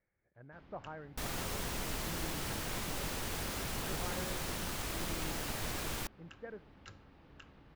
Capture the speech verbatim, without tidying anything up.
And that's the hiring process. Instead of